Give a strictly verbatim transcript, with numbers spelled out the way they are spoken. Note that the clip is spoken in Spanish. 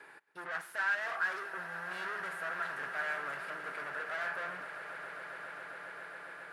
Y el asado, hay un mil de formas de prepararlo. Hay gente que lo prepara con